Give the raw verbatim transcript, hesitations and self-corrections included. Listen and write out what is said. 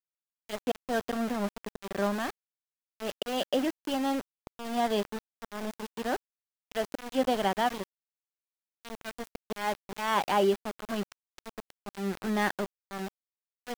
otro muy famoso que es Roma. Eh, eh, ellos tienen línea de jabones líquidos, pero son biodegradables. Entonces ya, ya ahí está como una opción pues